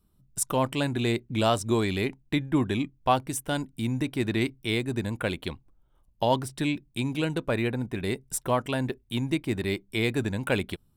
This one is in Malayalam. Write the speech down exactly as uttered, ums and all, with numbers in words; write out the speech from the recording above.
സ്കോട്ട്ലൻഡിലെ ഗ്ലാസ്ഗോയിലെ ടിറ്റ്വുഡിൽ പാകിസ്ഥാൻ ഇന്ത്യയ്ക്കെതിരെ ഏകദിനം കളിക്കും. ഓഗസ്റ്റിൽ ഇംഗ്ലണ്ട് പര്യടനത്തിനിടെ സ്കോട്ട്ലൻഡ് ഇന്ത്യയ്ക്കെതിരെ ഏകദിനം കളിക്കും.